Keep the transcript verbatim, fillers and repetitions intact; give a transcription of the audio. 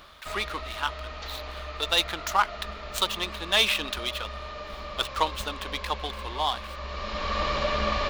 frequently happens that they contract such an inclination to each other as prompts them to be coupled for life.